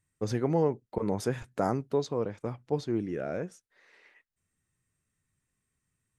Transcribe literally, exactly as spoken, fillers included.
No sé cómo conoces tanto sobre estas posibilidades.